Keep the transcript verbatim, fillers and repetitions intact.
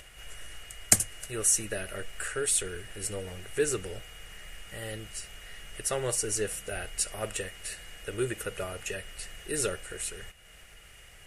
you'll see that our cursor is no longer visible, and it's almost as if that object, the movie clipped object, is our cursor.